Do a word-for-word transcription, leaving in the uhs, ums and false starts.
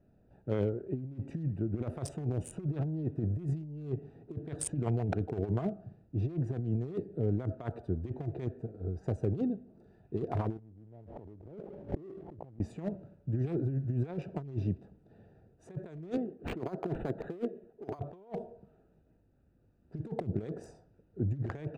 euh, et une étude de la façon dont ce dernier était désigné et perçu dans le monde gréco-romain, j'ai examiné euh, l'impact des conquêtes euh, sassanides et arabo-musulmanes pour les Grecs et les conditions d'usage en Égypte. Cette année sera consacrée au rapport plutôt complexe du grec